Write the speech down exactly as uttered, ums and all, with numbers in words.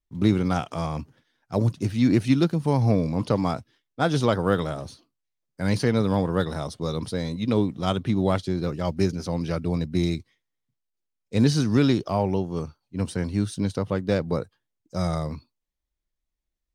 believe it or not. Um, I want if you if you're looking for a home, I'm talking about not just like a regular house. And I ain't saying nothing wrong with a regular house, but I'm saying, you know, a lot of people watch this, y'all business owners, y'all doing it big. And this is really all over, you know what I'm saying, Houston and stuff like that. But um,